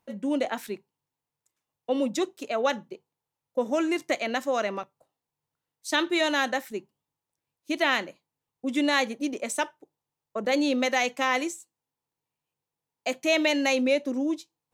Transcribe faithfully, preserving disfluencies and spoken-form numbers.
dunde Afrique omo jokki e wadde ko hollirta e nafoore makko. Championnat d'Afrique hitande ujunaji ɗiɗi e sappo o dañi médaille kalis e temen nayi meturuji